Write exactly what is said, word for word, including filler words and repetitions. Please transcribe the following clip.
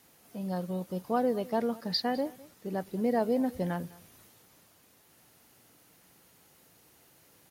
En Agropecuario de Carlos Casares de la Primera B Nacional.